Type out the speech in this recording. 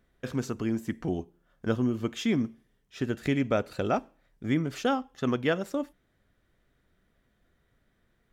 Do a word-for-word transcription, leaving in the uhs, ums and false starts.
איך מספרים סיפור. אנחנו מבקשים שתתחילי בהתחלה, ואם אפשר, כשמגיע לסוף,